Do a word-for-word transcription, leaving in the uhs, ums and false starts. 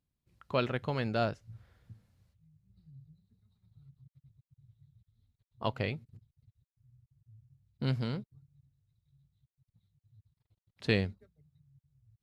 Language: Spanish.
¿Cuál recomendás? Ok. Ujú. Sí.